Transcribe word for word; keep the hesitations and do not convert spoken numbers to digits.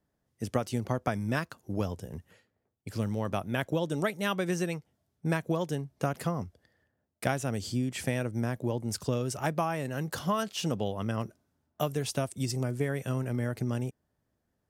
is brought to you in part by Mack Weldon. You can learn more about Mack Weldon right now by visiting mack weldon dot com. Guys, I'm a huge fan of Mack Weldon's clothes. I buy an unconscionable amount of their stuff using my very own American money.